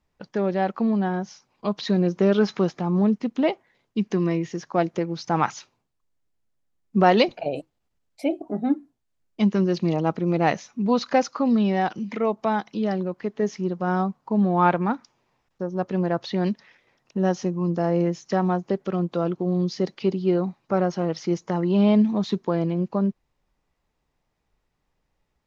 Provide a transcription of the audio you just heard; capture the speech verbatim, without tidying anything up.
Te voy a dar como unas opciones de respuesta múltiple y tú me dices cuál te gusta más. ¿Vale? Ok. Sí. Ujú. Entonces, mira, la primera es, ¿buscas comida, ropa y algo que te sirva como arma? Esa es la primera opción. La segunda es, llamas de pronto a algún ser querido para saber si está bien o si pueden encontrar